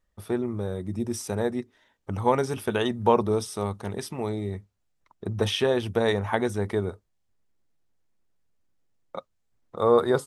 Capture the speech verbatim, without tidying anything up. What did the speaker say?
فيلم جديد السنة دي اللي هو نزل في العيد برضه، يسا كان اسمه ايه؟ الدشاش باين حاجة زي كده. اه يس.